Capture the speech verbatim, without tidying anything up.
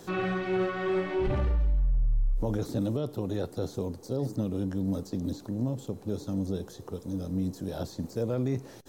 მოგეხსენება ორი ათას ორი წელს ნორვეგიულმა წიგნის კლუბმა მსოფლიოს სამოცდა ექვსი ქვეყნიდან მიიწვია ასი მწერალი,